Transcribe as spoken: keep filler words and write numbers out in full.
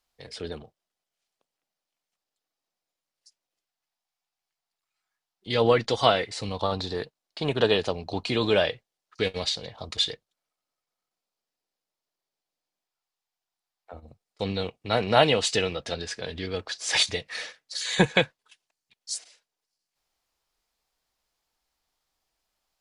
えそれでも。いや、割と、はい、そんな感じで。筋肉だけで多分ごキロぐらい増えましたね、半年で。うん、そんな、な、何をしてるんだって感じですかね、留学先で。